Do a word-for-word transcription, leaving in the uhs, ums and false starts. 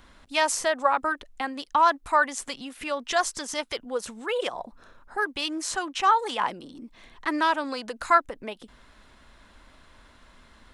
Yes, said Robert, and the odd part is that you feel just as if it was real. Her being so jolly, I mean, and not only the carpet making.